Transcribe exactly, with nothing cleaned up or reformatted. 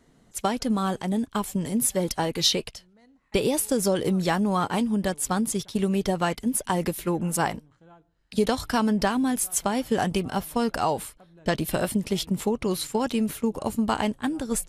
zweite Mal einen Affen ins Weltall geschickt. Der erste soll im Januar hundertzwanzig Kilometer weit ins All geflogen sein. Jedoch kamen damals Zweifel an dem Erfolg auf, da die veröffentlichten Fotos vor dem Flug offenbar ein anderes